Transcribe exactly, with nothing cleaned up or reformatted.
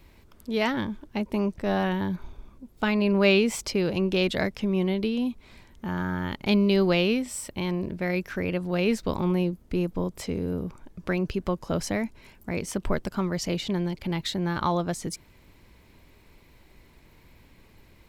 Yeah, I think uh, finding ways to engage our community uh, in new ways and very creative ways will only be able to bring people closer, right? Support the conversation and the connection that all of us is